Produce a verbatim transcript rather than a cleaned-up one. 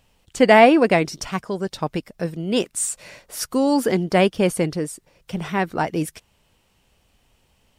Today, we're going to tackle the topic of N I